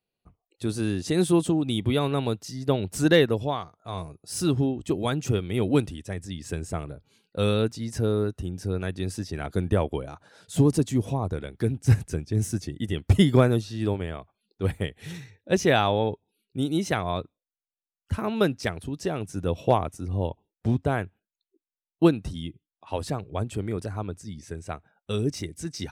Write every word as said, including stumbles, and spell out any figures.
就是先说出你不要那么激动之类的话啊，似乎就完全没有问题在自己身上了。而机车停车那件事情啊，更吊诡啊，说这句话的人跟这整件事情一点屁关系都没有。对，而且啊，我你你想啊，他们讲出这样子的话之后，不但问题好像完全没有在他们自己身上，而且自己